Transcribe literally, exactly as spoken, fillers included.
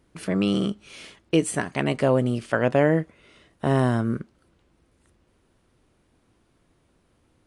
for me. It's not going to go any further. Um,